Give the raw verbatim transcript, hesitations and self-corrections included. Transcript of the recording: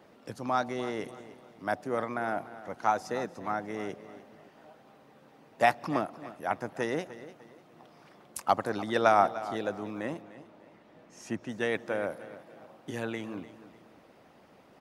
එතුමාගේ මැතිවරණ ප්‍රකාශය එතුමාගේ දැක්ම යටතේ අපට ලියලා කියලා දුන්නේ සිටිජයට ඉහළින්